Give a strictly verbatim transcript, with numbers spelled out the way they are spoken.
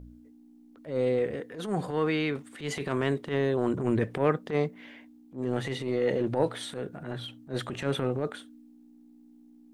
Eh, es un hobby físicamente, un, un deporte. No sé si el box, ¿has, has escuchado sobre el box?